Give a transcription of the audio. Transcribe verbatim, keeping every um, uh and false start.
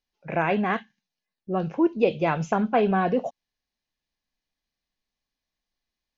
ร้ายนักหล่อนพูดเหยียดหยามซ้ำไปมาด้วย